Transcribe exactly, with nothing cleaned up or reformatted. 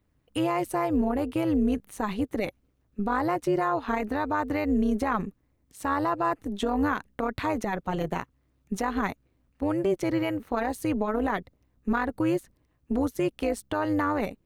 ᱮᱭᱟᱭᱥᱟᱭ ᱢᱚᱲᱮᱜᱮᱞ ᱢᱤᱛ ᱥᱟᱹᱦᱤᱛ ᱨᱮ ᱵᱟᱞᱟᱡᱤ ᱨᱟᱣ ᱦᱟᱭᱫᱨᱟᱵᱟᱫ ᱨᱮᱱ ᱱᱤᱡᱟᱢ ᱥᱟᱞᱟᱵᱟᱫ ᱡᱚᱝ ᱟᱜ ᱴᱚᱴᱷᱟᱭ ᱡᱟᱨᱯᱟ ᱞᱮᱫᱟ, ᱡᱟᱦᱟᱸᱭ ᱯᱚᱱᱰᱤᱪᱮᱨᱤ ᱨᱮᱱ ᱯᱷᱚᱨᱟᱥᱤ ᱵᱚᱲᱞᱟᱴ ᱢᱟᱨᱠᱩᱤᱥ ᱵᱩᱥᱤᱼᱠᱮᱥᱴᱮᱞᱱᱟᱣ ᱮ